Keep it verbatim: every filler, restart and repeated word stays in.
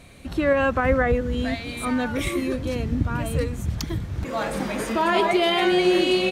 Kira, bye Riley. Bye. I'll never see you again. Bye. Bye Danny.